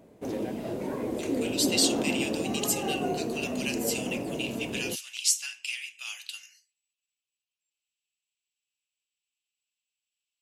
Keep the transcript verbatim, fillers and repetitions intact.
In quello stesso periodo iniziò una lunga collaborazione con il vibrafonista Gary Barton.